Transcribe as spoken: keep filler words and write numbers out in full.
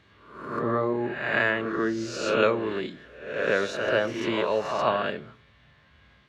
Grow angry slowly. There's plenty of time.